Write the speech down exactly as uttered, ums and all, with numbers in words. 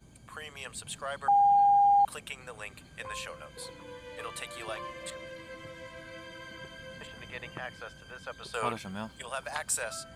premium subscriber, clicking the link in the show notes. It'll take you like two. Getting access to this episode, you'll have access